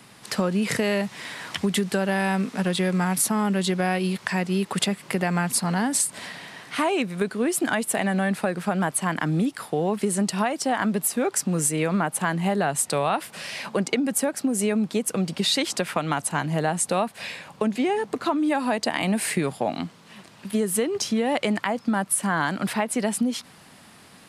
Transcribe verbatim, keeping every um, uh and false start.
تاریخ وجود داره راجع به مرسان، راجع به این قریه کوچک که در مرسان است. Hi, wir begrüßen euch zu einer neuen Folge von Marzahn am Mikro. Wir sind heute am Bezirksmuseum Marzahn-Hellersdorf. Und im Bezirksmuseum geht es um die Geschichte von Marzahn-Hellersdorf. Und wir bekommen hier heute eine Führung. Wir sind hier in Alt-Marzahn und falls ihr das nicht